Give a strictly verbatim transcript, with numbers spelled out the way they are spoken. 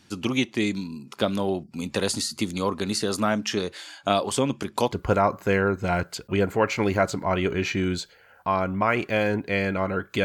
За другите така много интересни сетивни органи, сега знаем, че а, особено при код... To put out there that we unfortunately had some audio issues on my end and on our